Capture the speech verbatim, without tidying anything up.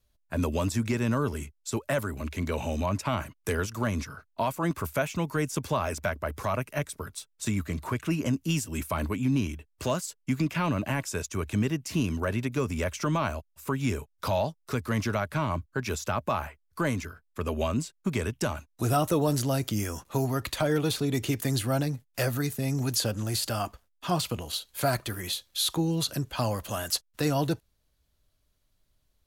And the ones who get in early so everyone can go home on time. There's Grainger, offering professional-grade supplies backed by product experts so you can quickly and easily find what you need. Plus, you can count on access to a committed team ready to go the extra mile for you. Call, click Grainger dot com, or just stop by. Grainger, for the ones who get it done. Without the ones like you, who work tirelessly to keep things running, everything would suddenly stop. Hospitals, factories, schools, and power plants, they all depend